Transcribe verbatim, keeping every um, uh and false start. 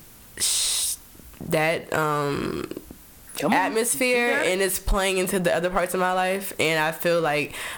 sh- that um atmosphere, and it's playing into the other parts of my life, and I feel like